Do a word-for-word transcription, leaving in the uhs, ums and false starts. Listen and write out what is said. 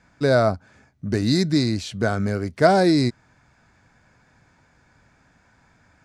עליה ביידיש, באמריקאי.